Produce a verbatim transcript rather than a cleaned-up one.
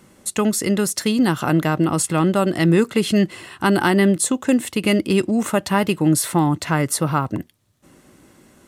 Rüstungsindustrie nach Angaben aus London ermöglichen, an einem zukünftigen E U-Verteidigungsfonds teilzuhaben.